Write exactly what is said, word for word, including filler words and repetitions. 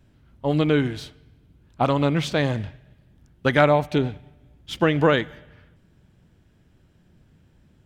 on the news. I don't understand. They got off to spring break.